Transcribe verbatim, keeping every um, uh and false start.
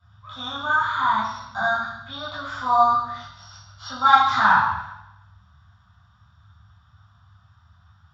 Kiva has a beautiful sweater.